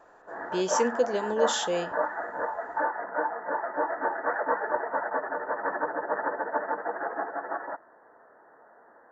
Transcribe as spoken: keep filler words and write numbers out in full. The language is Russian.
Песенка для малышей.